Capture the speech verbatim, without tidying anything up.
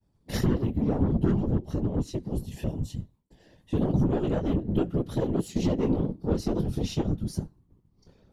Créez régulièrement de nouveaux prénoms aussi pour se différencier. Sinon, vous pouvez regarder de plus près le sujet des noms pour essayer de réfléchir à tout ça.